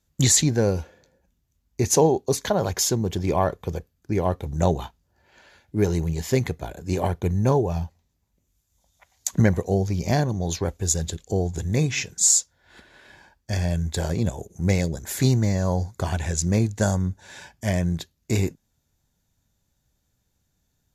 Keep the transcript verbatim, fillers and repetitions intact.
you see the, it's all, it's kind of like similar to the ark of the, the Ark of Noah, really, when you think about it. The Ark of Noah, remember, all the animals represented all the nations. And, uh, you know, male and female, God has made them. And it